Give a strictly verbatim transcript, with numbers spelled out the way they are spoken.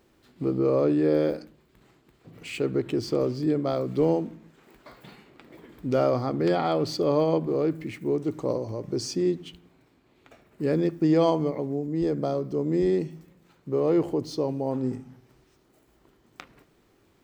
و برای شبکه سازی مردم در همه عرصه ها برای پیشبرد کارها. بسیج یعنی قیام عمومی مردمی برای خودسامانی.